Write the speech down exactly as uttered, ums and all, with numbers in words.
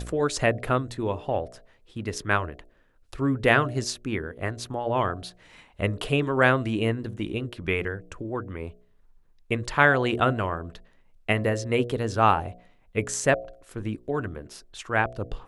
force had come to a halt, he dismounted, threw down his spear and small arms, and came around the end of the incubator toward me, entirely unarmed and as naked as I, except for the ornaments strapped up